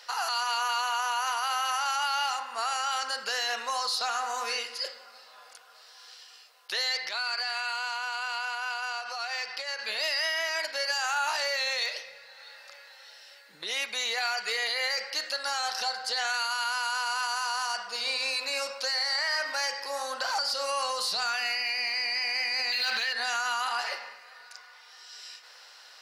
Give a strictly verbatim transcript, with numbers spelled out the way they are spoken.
आमन दे मौसम विच ते घर बह के भेड़ बिराए बीबिया दे कितना खर्चा दीन उते मैं कूड़ा सो साए